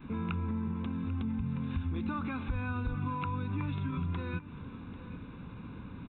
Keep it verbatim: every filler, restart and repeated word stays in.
Mais tant qu'à faire le beau et Dieu sur terre.